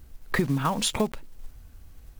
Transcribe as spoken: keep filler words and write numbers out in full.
Københavnstrup